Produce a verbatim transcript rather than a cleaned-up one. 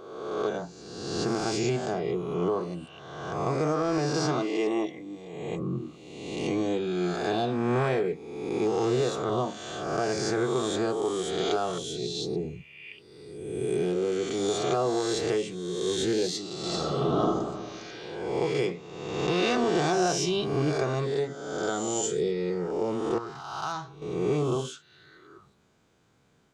se mantiene, aunque normalmente se mantiene en, en el canal nueve o diez, perdón, para que sea reconocida por los teclados, este, eh, los teclados Workstation, los ok, podríamos dejarla así, únicamente damos eh, control A en Windows